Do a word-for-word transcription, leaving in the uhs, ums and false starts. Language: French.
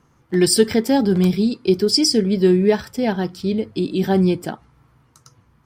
Le secrétaire de mairie est aussi celui de Huarte Arakil et Iranieta.